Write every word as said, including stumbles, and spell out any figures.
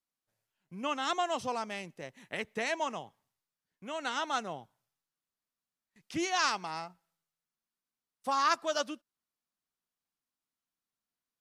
Non amano solamente e temono. Non amano. Chi ama fa acqua da tutti.